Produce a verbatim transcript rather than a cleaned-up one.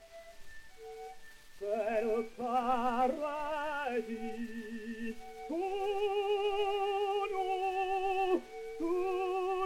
C'est le paradis.